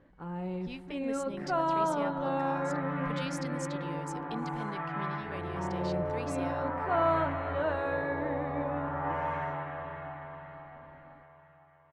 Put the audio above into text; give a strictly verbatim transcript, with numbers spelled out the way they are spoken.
I You've been listening to a three C R podcast, produced in the studios of independent community radio station three C R.